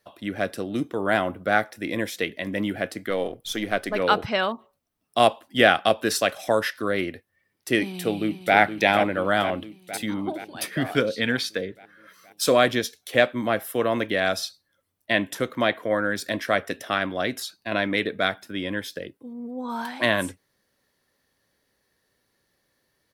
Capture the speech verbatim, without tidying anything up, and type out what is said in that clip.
you had to loop around back to the interstate, and then you had to go. So you had to like go uphill, up, yeah, up this like harsh grade to mm. to loop back to loop down back, and around back, back, to oh to gosh. the interstate. So I just kept my foot on the gas and took my corners and tried to time lights, and I made it back to the interstate. What? And